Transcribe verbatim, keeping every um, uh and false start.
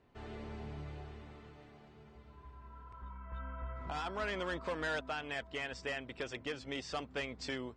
I'm running the Marine Corps Marathon in Afghanistan because it gives me something to